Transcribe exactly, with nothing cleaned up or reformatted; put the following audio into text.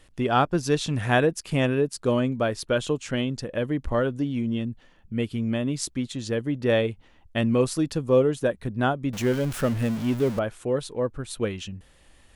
The opposition had its candidates going by special train to every part of the Union, making many speeches every day, and mostly to voters that could not be driven from him either by force or persuasion.